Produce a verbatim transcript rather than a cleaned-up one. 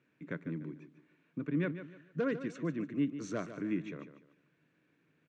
как-нибудь. Например, давайте сходим к ней завтра вечером.